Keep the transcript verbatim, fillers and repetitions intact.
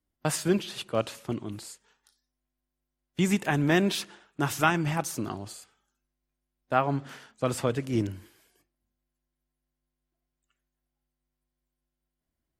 Was wünscht sich Gott von uns? Wie sieht ein Mensch nach seinem Herzen aus? Darum soll es heute gehen.